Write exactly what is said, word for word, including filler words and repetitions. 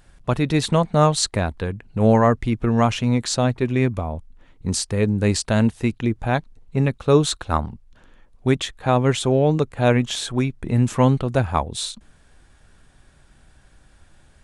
But it is not now scattered, nor are people rushing excitedly about. Instead, they stand thickly packed in a close clump, which covers all the carriage sweep in front of the house.